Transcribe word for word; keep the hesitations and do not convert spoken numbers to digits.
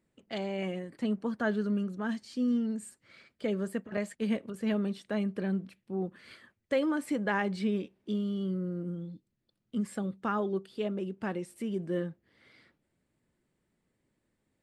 É, tem o Portal de Domingos Martins, que aí você parece que re- você realmente está entrando, tipo, tem uma cidade em, em São Paulo que é meio parecida.